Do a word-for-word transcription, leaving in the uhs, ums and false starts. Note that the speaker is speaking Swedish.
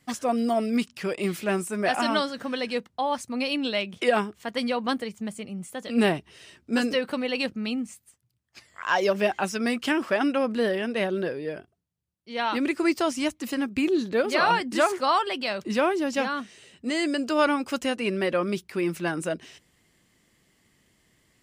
måste ha någon mikroinfluencer med. Alltså ah. någon som kommer lägga upp asmånga inlägg. Ja. För att den jobbar inte riktigt med sin Insta typ. Nej. Men fast du kommer lägga upp minst. Ah, jag vet, alltså, men kanske ändå blir en del nu ju. Ja. Ja, men det kommer ju ta oss jättefina bilder och så. Ja, du ja. ska lägga upp. Ja, ja, ja, ja. Nej, men då har de kvoterat in mig då, mikroinfluensen.